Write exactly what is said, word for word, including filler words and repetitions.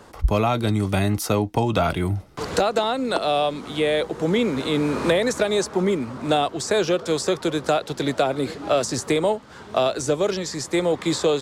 Po polaganju vencev poudaril: Ta dan um, je opomin in na eni strani je spomin na vse žrtve vseh totalitarnih uh, sistemov, uh, zavržnih sistemov, ki so